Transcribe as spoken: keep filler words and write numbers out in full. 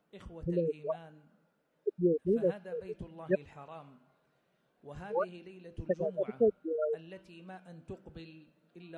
إخوة الإيمان، فهذا بيت الله الحرام، وهذه ليلة الجمعة التي ما أن تقبل إلا